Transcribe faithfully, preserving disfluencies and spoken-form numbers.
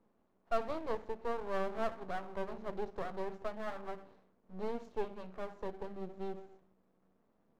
I think the sequel will help the ongoing studies to understand how this strain can cause certain diseases.